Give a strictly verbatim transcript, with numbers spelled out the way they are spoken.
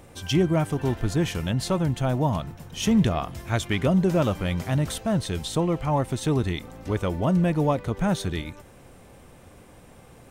Its geographical position in southern Taiwan, Xingda has begun developing an expansive solar power facility with a one megawatt capacity